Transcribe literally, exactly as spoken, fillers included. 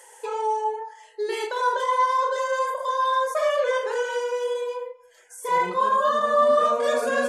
L'étendard de France est levé, c'est grand que ce